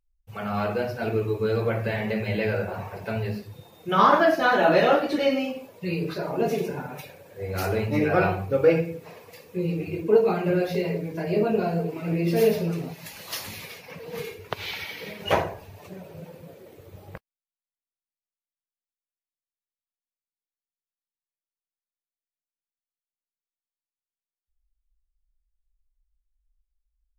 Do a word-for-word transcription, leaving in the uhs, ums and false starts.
మన ఆర్గన్స్ నలుగురికి ఉపయోగపడతాయంటే మేలే కదా, అర్థం చేసుకో. నార్మల్ సార్ వేరే వాళ్ళకి చూడండి, ఒకసారి ఆలోచించరా. ఇప్పుడు కాంట్రవర్సీ తగ్గేవాళ్ళు కాదు, మనం రీసెర్చ్ చేస్తున్నాం.